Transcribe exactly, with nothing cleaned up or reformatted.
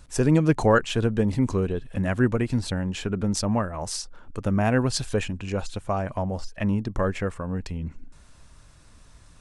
Sitting of the court should have been concluded, and everybody concerned should have been somewhere else, but the matter was sufficient to justify almost any departure from routine.